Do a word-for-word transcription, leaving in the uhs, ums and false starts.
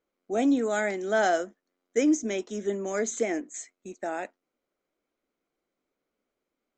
When you are in love, things make even more sense, he thought.